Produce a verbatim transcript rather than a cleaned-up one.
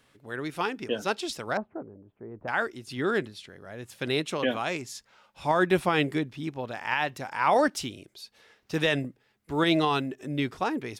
Where do we find people? Yeah. It's not just the restaurant industry. It's our, it's your industry, right? It's financial yeah. advice. Hard to find good people to add to our teams to then bring on a new client base.